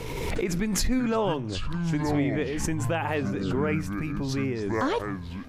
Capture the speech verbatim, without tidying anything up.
It's been too long since we since that has graced people's ears. I